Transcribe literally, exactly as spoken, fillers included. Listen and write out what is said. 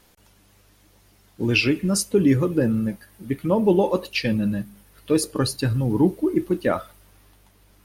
Лежить на столі годинник, вікно було одчинене, хтось простягнув руку і потяг.